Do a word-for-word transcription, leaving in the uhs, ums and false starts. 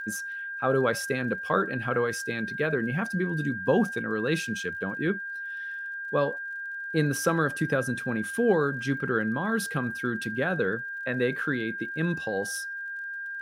is how do I stand apart and how do I stand together? And you have to be able to do both in a relationship, don't you? Well, in the summer of two thousand twenty-four, Jupiter and Mars come through together and they create the impulse